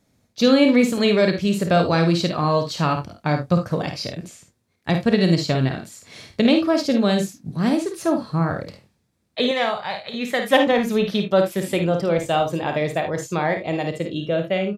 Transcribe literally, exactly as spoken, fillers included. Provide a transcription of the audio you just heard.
Julian recently wrote a piece about why we should all chop our book collections. I've put it in the show notes. The main question was, why is it so hard? You know, you said sometimes we keep books to signal to ourselves and others that we're smart and that it's an ego thing.